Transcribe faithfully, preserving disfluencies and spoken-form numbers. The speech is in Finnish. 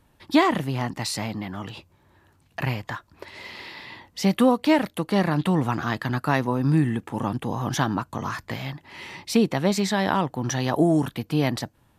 Järvihän tässä ennen oli. Reeta. Se tuo Kerttu kerran tulvan aikana kaivoi myllypuron tuohon Sammakkolahteen. Siitä vesi sai alkunsa ja uurti tiensä